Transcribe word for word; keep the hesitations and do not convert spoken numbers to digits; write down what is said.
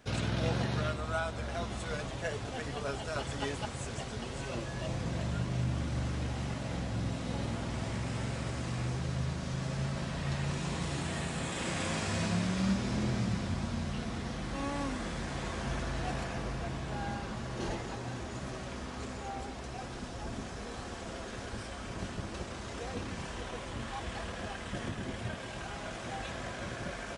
walking around, around it helps to educate the people as to how to use the system as well.